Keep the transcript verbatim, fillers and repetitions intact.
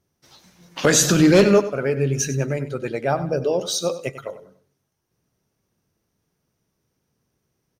Questo livello prevede l'insegnamento delle gambe a dorso e crawl.